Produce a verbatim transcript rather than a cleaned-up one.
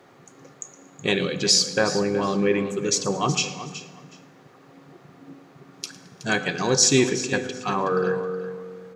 Anyway, just babbling while I'm waiting for this to launch. Okay, now let's see if it kept our